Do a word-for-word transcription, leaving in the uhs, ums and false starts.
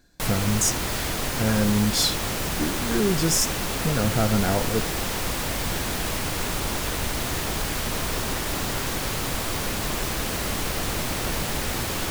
friends, and really just, you know, have an outlet.